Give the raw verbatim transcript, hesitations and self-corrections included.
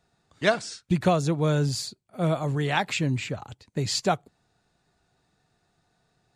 Yes. Because it was a, a reaction shot. They stuck